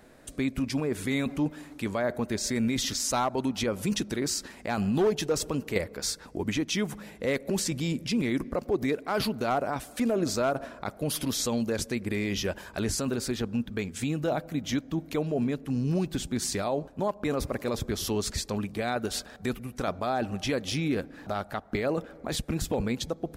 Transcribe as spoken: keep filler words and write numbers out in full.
respeito de um evento que vai acontecer neste sábado, dia vinte e três, é a Noite das Panquecas. O objetivo é conseguir dinheiro para poder ajudar a finalizar a construção desta igreja. Alessandra, seja muito bem-vinda. Acredito que é um momento muito especial, não apenas para aquelas pessoas que estão ligadas dentro do trabalho, no dia a dia da capela, mas principalmente da população